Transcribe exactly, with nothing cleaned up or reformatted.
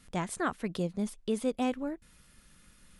That's not forgiveness, is it, Edward?